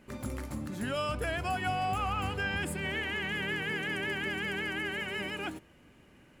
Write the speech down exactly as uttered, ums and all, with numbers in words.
Yo te voy a